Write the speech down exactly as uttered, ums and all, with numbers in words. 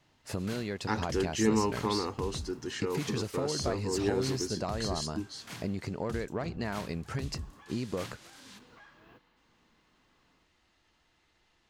Familiar to Actor podcast Jim listeners, O'Connor hosted the show. It features a foreword by His Holiness the Dalai Lama, and you can order it right now in print, ebook,